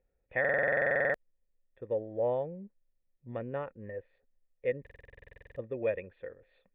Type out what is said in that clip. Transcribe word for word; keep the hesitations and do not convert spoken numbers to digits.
to the long, monotonous end of the wedding service.